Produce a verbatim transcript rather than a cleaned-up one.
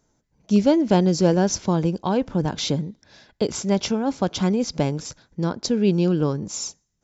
given Venezuela's falling oil production it's natural for Chinese banks not to renew loans